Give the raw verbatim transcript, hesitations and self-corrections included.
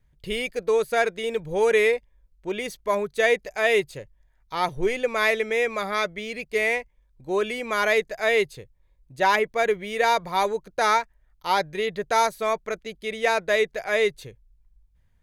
ठीक दोसर दिन भोरे पुलिस पहुँचैत अछि आ हुलिमालिमे महावीरकेँ गोली मारैत अछि, जाहिपर वीरा भावुकता आ दृढ़ता सँ प्रतिक्रिया दैत अछि।